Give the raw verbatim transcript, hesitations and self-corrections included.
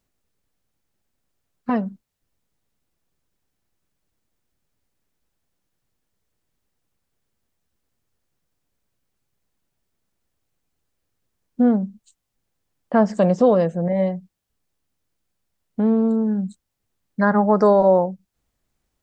はい。うん。確かにそうですね。うーん。なるほど。